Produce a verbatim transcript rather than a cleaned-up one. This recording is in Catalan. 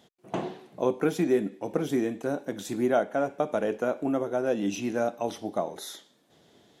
El president o presidenta exhibirà cada papereta una vegada llegida els vocals.